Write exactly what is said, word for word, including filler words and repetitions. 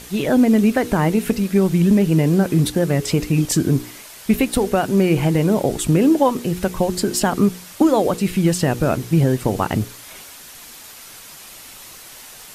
Men alligevel dejligt, fordi vi var vilde med hinanden og ønskede at være tæt hele tiden. Vi fik to børn med halvandet års mellemrum efter kort tid sammen, ud over de fire særbørn, vi havde i forvejen.